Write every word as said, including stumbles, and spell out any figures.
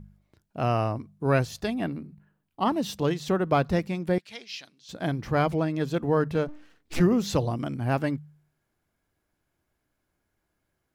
uh, resting and, honestly, sort of by taking vacations and traveling, as it were, to Jerusalem and having